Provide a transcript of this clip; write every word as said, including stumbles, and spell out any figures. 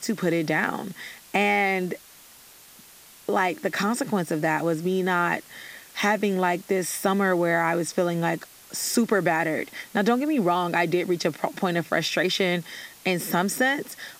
to put it down. And like the consequence of that was me not having like this summer where I was feeling like super battered. Now, don't get me wrong. I did reach a point of frustration in some sense,